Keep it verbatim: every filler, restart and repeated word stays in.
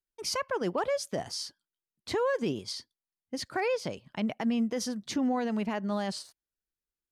separately. What is this? Two of these. It's crazy. I, I mean, this is two more than we've had in the last